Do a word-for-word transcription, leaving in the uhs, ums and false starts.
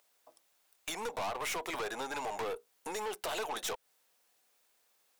ഇന്ന് ബാർബർ ഷോപ്പിൽ വരുന്നതിന് മുമ്പ് നിങ്ങൾ തല കുളിച്ചോ?